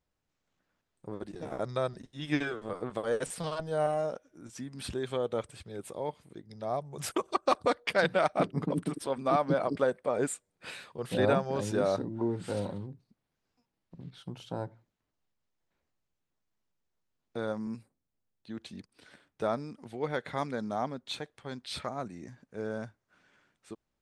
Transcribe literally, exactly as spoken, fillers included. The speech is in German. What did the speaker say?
Aber die anderen Igel weiß man ja, Siebenschläfer dachte ich mir jetzt auch, wegen Namen und so, aber keine Ahnung, ob das vom Namen her ableitbar ist. Und Ja, Fledermaus, eigentlich ja. so gut, ja, eigentlich eigentlich schon stark. Ähm, Duty. Dann, woher kam der Name Checkpoint Charlie? Äh,